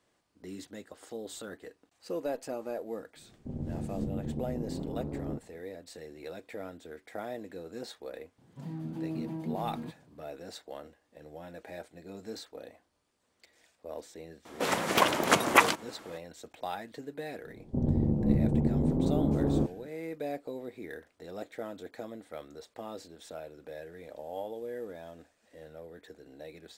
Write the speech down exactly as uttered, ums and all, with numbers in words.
These make a full circuit. So that's how that works. Now if I was going to explain this in electron theory, I'd say the electrons are trying to go this way. They get blocked by this one and wind up having to go this way. Well, seeing as they go this way and supplied to the battery, they have to come from somewhere. So way back over here, the electrons are coming from this positive side of the battery all the way around and over to the negative